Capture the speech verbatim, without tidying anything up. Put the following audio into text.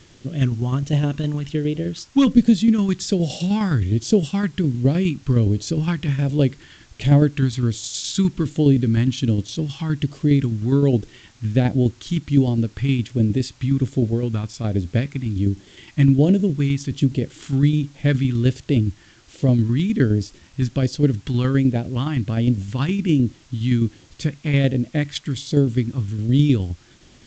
and want to happen with your readers? Well, because, you know, it's so hard. It's so hard to write, bro. It's so hard to have, like, characters who are super fully dimensional. It's so hard to create a world that will keep you on the page when this beautiful world outside is beckoning you. And one of the ways that you get free, heavy lifting from readers is by sort of blurring that line, by inviting you to add an extra serving of real